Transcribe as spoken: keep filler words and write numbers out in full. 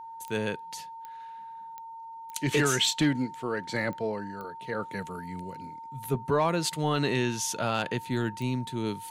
that if you're a student, for example, or you're a caregiver, you wouldn't. The broadest one is uh, if you're deemed to have